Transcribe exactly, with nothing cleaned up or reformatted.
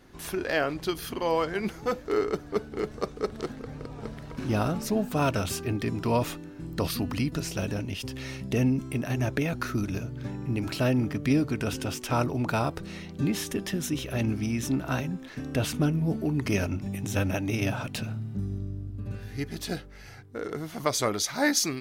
Ernte freuen. Ja, so war das in dem Dorf. Doch so blieb es leider nicht, denn in einer Berghöhle, in dem kleinen Gebirge, das das Tal umgab, nistete sich ein Wesen ein, das man nur ungern in seiner Nähe hatte. Wie bitte? Was soll das heißen?